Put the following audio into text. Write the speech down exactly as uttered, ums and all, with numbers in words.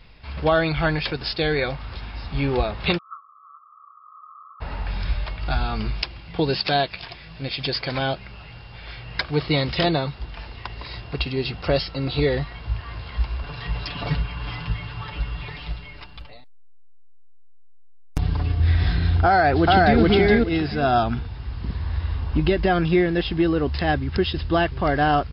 wiring harness for the stereo, you uh, pin, um, pull this back, and it should just come out. With the antenna, what you do is you press in here, Alright, what, All you, right, do what you do is um, you get down here and there should be a little tab. You push this black part out.